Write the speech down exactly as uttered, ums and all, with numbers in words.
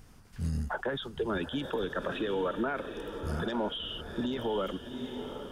Mm. Acá es un tema de equipo, de capacidad de gobernar. Ah. Tenemos diez gobernadores.